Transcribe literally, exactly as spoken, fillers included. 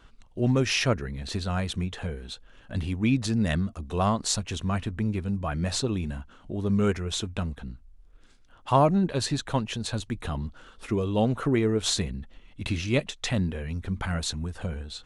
almost shuddering as his eyes meet hers, and he reads in them a glance such as might have been given by Messalina or the murderess of Duncan. Hardened as his conscience has become through a long career of sin, it is yet tender in comparison with hers.